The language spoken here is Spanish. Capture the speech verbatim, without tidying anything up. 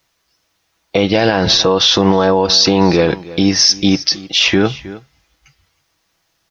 Ella lanzó su nuevo single "Is It True?